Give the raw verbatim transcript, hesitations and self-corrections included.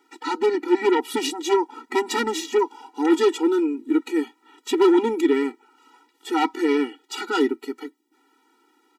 다들 별일 없으신지요? 괜찮으시죠? 어제 저는 이렇게 집에 오는 길에 제 앞에 차가 이렇게 백,